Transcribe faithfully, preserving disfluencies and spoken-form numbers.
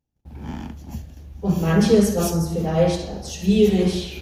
Und manches, was uns vielleicht als schwierig